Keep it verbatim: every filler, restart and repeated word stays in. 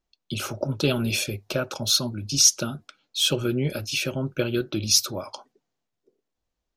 Il faut compter en effet quatre ensembles distincts survenus à différentes périodes de l'histoire.